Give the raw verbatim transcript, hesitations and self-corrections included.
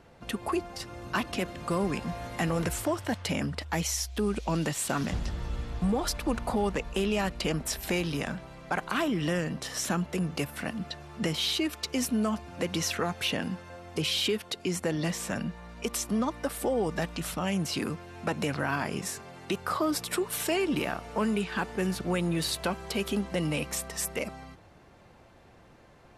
To quit, I kept going, and on the fourth attempt, I stood on the summit. Most would call the earlier attempts failure, but I learned something different. The shift is not the disruption. The shift is the lesson. It's not the fall that defines you, but the rise. Because true failure only happens when you stop taking the next step.